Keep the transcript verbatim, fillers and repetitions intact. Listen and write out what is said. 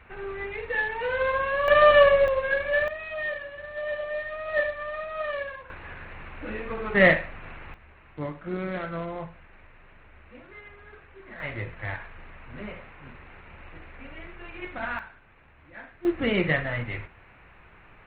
ということで、僕、あの、つけ麺が好きじゃないですか。ね。つけ麺といえば、安兵衛じゃないですか。